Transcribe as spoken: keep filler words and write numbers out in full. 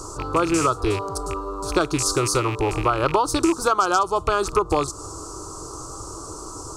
Pode me bater. Ficar aqui descansando um pouco, vai. É bom sempre que eu quiser malhar, eu vou apanhar de propósito.